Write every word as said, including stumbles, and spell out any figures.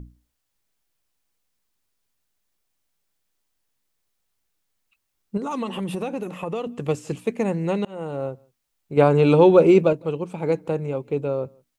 لا، ما انا مش هتاكد ان حضرت، بس الفكره ان انا يعني اللي هو ايه بقت مشغول في حاجات تانية وكده.